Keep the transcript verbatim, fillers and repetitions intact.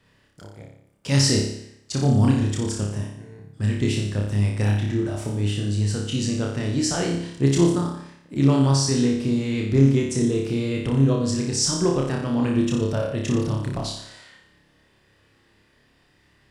कैसे जब वो मॉर्निंग रिचुअल्स करते हैं, मेडिटेशन करते हैं, ग्रैटिट्यूड अफर्मेशंस, ये सब चीज़ें करते हैं, ये सारी रिचुअल्स ना इलॉन मस्क से लेके बिल गेट्स से लेके टोनी रॉबिन्स से लेके सब लोग करते हैं, अपना मॉर्निंग रिचुअल होता है रिचुअल होता है उनके पास।